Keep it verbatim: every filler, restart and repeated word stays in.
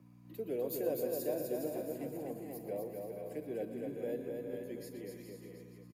Le chapiteau de l'ancienne abbatiale demeure à Fribourg-en-Brisgau, près de la nouvelle Ludwigskirche.